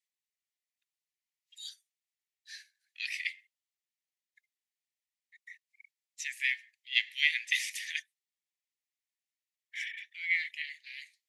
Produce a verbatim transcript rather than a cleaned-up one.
OK， 其实也不会很简单。OK OK， 来。